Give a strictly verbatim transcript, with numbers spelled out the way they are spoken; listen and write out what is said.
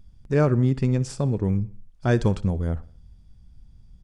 They are meeting in some room. I don't know where.